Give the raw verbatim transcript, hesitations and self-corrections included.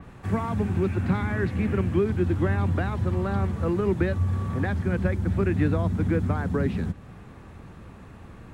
Problems with the tires, keeping them glued to the ground, bouncing around a little bit, and that's going to take the footages off the good vibration.